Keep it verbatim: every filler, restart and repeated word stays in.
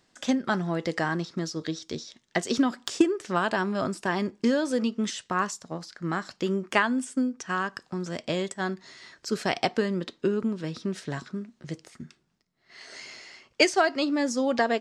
kennt man heute gar nicht mehr so richtig. Als ich noch Kind war, da haben wir uns da einen irrsinnigen Spaß draus gemacht, den ganzen Tag unsere Eltern zu veräppeln mit irgendwelchen flachen Witzen. Ist heute nicht mehr so, dabei